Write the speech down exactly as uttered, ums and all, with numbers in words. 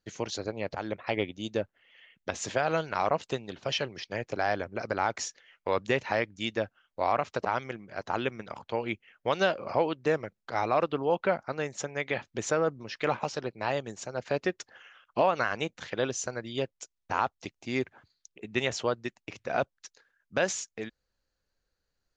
دي فرصة تانية اتعلم حاجة جديدة. بس فعلا عرفت ان الفشل مش نهاية العالم، لا بالعكس، هو بداية حياة جديدة. وعرفت اتعامل اتعلم من اخطائي. وانا هو قدامك على ارض الواقع انا انسان ناجح بسبب مشكلة حصلت معايا من سنة فاتت. اه انا عانيت خلال السنة ديت، تعبت كتير، الدنيا اسودت، اكتئبت. بس